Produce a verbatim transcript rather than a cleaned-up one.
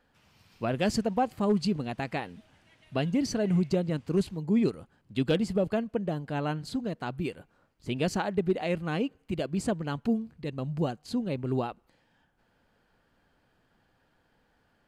Warga setempat Fauji mengatakan, banjir selain hujan yang terus mengguyur juga disebabkan pendangkalan Sungai Tabir, sehingga saat debit air naik tidak bisa menampung dan membuat sungai meluap.